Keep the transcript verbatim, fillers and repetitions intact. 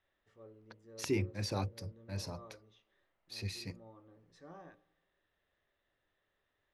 fogli di Sì, zero virgola zero esatto, esatto. duemilaquattordici, Sì, molti sì. limone. Secondo me